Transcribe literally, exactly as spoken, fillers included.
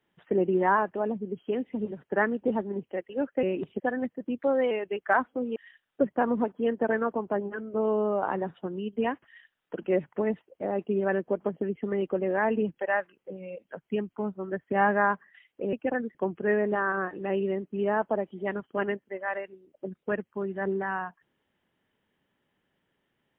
celeridad a todas las diligencias y los trámites administrativos que hicieron este tipo de, de casos, y estamos aquí en terreno acompañando a la familia, porque después hay que llevar el cuerpo al servicio médico legal y esperar eh, los tiempos donde se haga, eh, que se compruebe la, la identidad para que ya nos puedan entregar el, el cuerpo y dar la